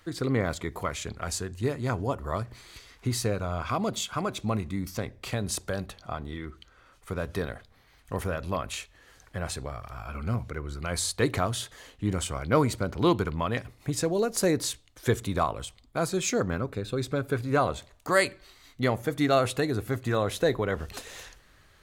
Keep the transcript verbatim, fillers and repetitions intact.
He said, let me ask you a question. I said, yeah, yeah, what, Roy? He said, uh, how much how much money do you think Ken spent on you for that dinner or for that lunch? And I said, well, I don't know, but it was a nice steakhouse, you know, so I know he spent a little bit of money. He said, well, let's say it's fifty dollars. I said, sure, man, okay, so he spent fifty dollars. Great. You know, fifty dollars steak is a fifty dollars steak, whatever.